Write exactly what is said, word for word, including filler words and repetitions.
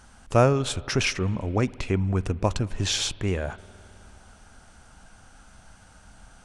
Though Sir Tristram awaked him with the butt of his spear.